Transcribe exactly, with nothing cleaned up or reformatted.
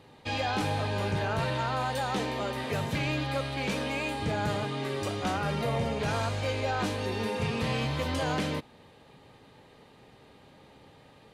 Ang mga araw at gabing kapiling ka, paano nga kaya hindi ka na